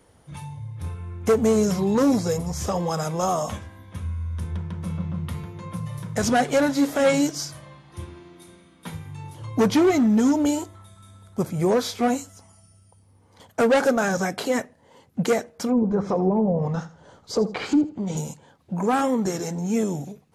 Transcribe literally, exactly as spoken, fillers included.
It means losing someone I love. As my energy fades, would you renew me with your strength? I recognize I can't get through this alone, so keep me grounded in you.